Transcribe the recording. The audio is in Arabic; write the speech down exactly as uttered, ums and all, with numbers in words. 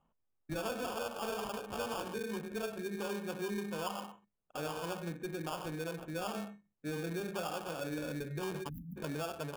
يا راجل على الحاجات دي ما عنديش مشكله تيجي انت قلت في يوم الصراحه على حاجات نتفق معاك ان انا امشيها بالنسبه لعشر الدول كان